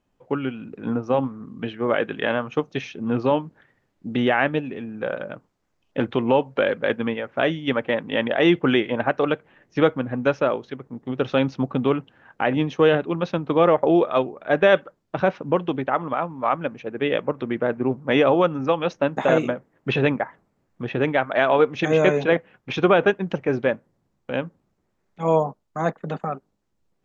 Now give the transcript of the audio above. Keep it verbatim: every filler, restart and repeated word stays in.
كل ال- النظام مش بيبقى عدل. يعني انا ما شفتش نظام بيعامل ال- الطلاب ب- بأدمية في اي مكان، يعني اي كلية. يعني حتى اقول لك سيبك من هندسة او سيبك من كمبيوتر ساينس، ممكن دول عاديين شوية. هتقول مثلا تجارة وحقوق او آداب اخف، برضه بيتعاملوا معاهم معاملة مش أدبية، برضه بيبهدلوهم. ما هي هو النظام يا اسطى، ده انت حقيقي. ما مش هتنجح. مش هتنجح يعني، أو مش مش ايوه كده، مش ايوه. هتنجح، مش هتبقى انت الكسبان. فاهم؟ اه معاك في ده فعلا.